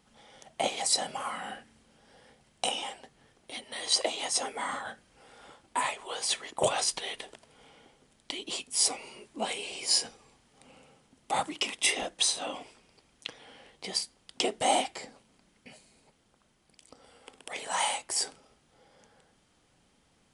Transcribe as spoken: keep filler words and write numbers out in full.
A S M R. And in this A S M R, I was requested to eat some Lay's barbecue chips, so just get back, relax,